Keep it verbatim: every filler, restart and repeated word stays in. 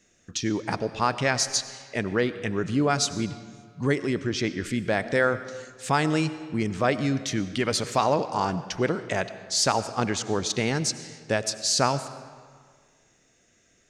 to Apple Podcasts and rate and review us. We'd greatly appreciate your feedback there. Finally, we invite you to give us a follow on Twitter at South underscore stands. That's South